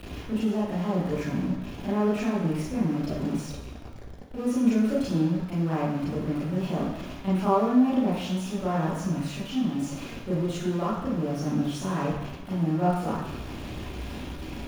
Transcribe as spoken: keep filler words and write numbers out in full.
which was at the head of the train, and I would try the experiment at least. Wilson drove the team and wagon to the brink of the hill, and following my directions he brought out some extra chains, with which we locked the wheels on each side, and then rough locked.